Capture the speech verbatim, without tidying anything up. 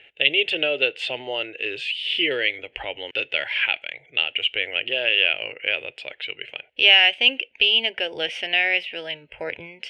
They need to know that someone is hearing the problem that they're having, not just being like, yeah, yeah, oh, yeah, that sucks, you'll be fine. Yeah, I think being a good listener is really important.